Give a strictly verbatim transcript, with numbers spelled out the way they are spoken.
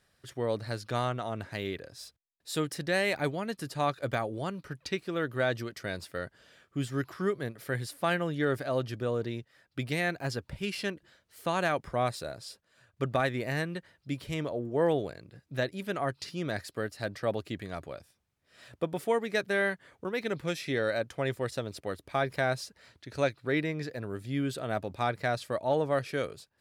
World has gone on hiatus. So today I wanted to talk about one particular graduate transfer whose recruitment for his final year of eligibility began as a patient, thought-out process, but by the end became a whirlwind that even our team experts had trouble keeping up with. But before we get there, we're making a push here at twenty-four seven Sports Podcasts to collect ratings and reviews on Apple Podcasts for all of our shows.